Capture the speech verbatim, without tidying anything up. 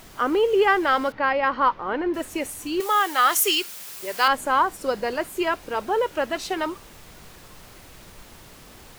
Amelia नामकायाः आनन्दस्य सीमा नासीत् यदा सा स्वदलस्य प्रबलप्रदर्शनं